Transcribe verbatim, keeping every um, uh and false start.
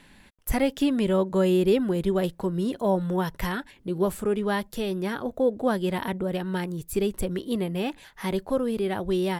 Tarĩki mĩrongo ĩrĩ mweri wa ikũmi o mwaka nĩguo bũrũri wa Kenya ũkũngũagĩra andũ arĩa manyitire itemi inene harĩ kũrũĩrĩra wĩyathi.